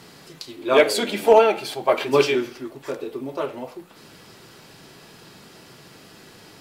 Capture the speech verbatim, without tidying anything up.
Qui, là, il n'y a que ceux qui font rien qui ne sont pas critiqués. Moi je, je le couperai peut-être au montage, je m'en fous.